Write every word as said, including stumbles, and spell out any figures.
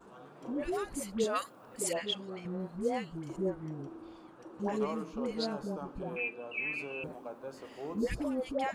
Le vingt-sept juin, c'est la journée mondiale des amours. Le premier cas